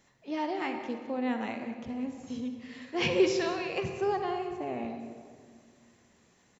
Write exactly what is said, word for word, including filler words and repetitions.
Yeah, then I kaypoh then I'm like, can I see? Then he show me, it's so nice eh.